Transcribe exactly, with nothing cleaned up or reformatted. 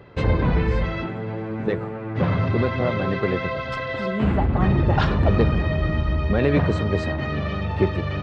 देखो तुम्हें थोड़ा मैनिपुलेट करना। अब देखो मैंने भी कुसुम के साथ की थी,